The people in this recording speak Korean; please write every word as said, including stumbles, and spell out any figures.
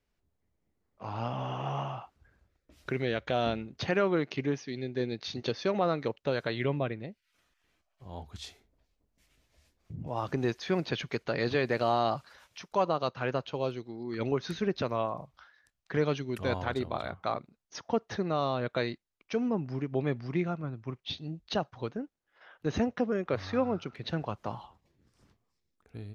아, 그러면 약간 체력을 기를 수 있는 데는 진짜 수영만 한 게 없다. 약간 이런 말이네. 어, 그치. 와, 근데 수영 진짜 좋겠다. 예전에 내가 축구하다가 다리 다쳐가지고 연골 수술했잖아. 그래가지고 내 아, 다리 맞아, 막 맞아. 약간 스쿼트나 약간 좀만 무리, 몸에 무리 가면 무릎 진짜 아프거든? 근데 생각해보니까 수영은 좀 아, 괜찮은 것 같다. 그래.